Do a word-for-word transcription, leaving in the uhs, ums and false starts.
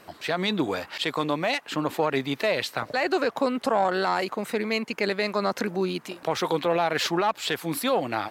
Siamo in due, secondo me sono fuori di testa. Lei dove controlla i conferimenti che le vengono attribuiti? Posso controllare sull'app se funziona,